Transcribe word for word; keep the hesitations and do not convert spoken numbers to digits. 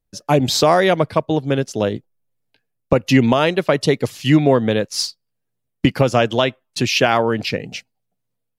I'm sorry I'm a couple of minutes late, but do you mind if I take a few more minutes because I'd like to shower and change?